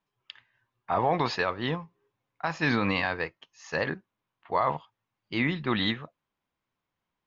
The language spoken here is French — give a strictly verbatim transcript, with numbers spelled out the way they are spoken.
Avant de servir, assaisonner avec sel, poivre et huile d'olive.